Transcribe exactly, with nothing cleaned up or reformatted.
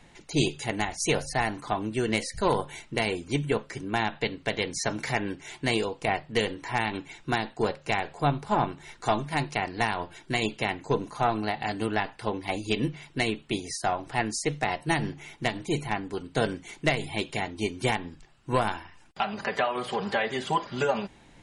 ที่คณะเชี่ยวชาญของยูเนสโกได้หยิบยกขึ้นมาเป็นประเด็นสำคัญในโอกาสเดินทางมากวดกาความพร้อมของทางการลาวในการคุ้มครองและอนุรักษ์ธงไหหินในปีสองพันสิบแปดนั่นดังที่ท่านบุญตนได้ให้การยืนยันว่าอันเขาเจ้าสนใจที่สุดเรื่อง